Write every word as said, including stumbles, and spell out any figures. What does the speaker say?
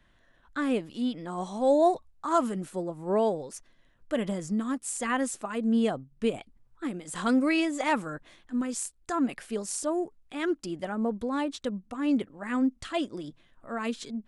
I have eaten a whole ovenful of rolls, but it has not satisfied me a bit. I am as hungry as ever, and my stomach feels so empty that I'm obliged to bind it round tightly, or I should